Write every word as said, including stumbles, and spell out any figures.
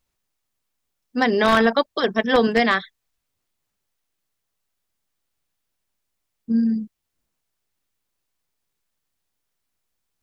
เหมือนนอนแล้วก็เปิดพัดลมด้วยนะอืม